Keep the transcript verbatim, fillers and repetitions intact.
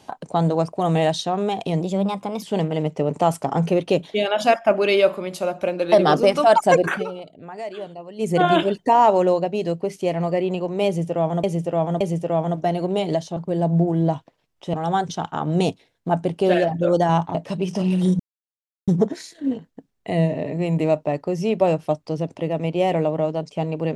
quando qualcuno me le lasciava a me, io non dicevo niente a nessuno e me le mettevo in tasca, anche perché, Sì, a una certa pure io ho cominciato a prenderle eh, tipo ma per sotto forza, banco. perché magari io andavo lì, servivo Ah, il tavolo, capito? E questi erano carini con me, si trovavano, si trovavano, si trovavano bene con me e lasciavano quella bulla, cioè una mancia a me, ma perché io gliela devo certo. da, capito? Eh, quindi vabbè, così poi ho fatto sempre cameriere, ho lavorato tanti anni pure